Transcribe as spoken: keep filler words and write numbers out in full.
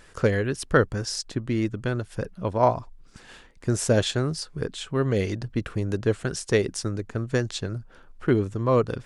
declared its purpose to be the benefit of all. Concessions which were made between the different states in the convention prove the motive.